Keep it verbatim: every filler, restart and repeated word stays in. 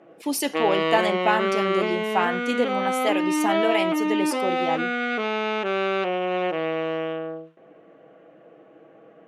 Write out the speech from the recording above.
Fu sepolta nel Pantheon degli Infanti del monastero di San Lorenzo dell'Escorial.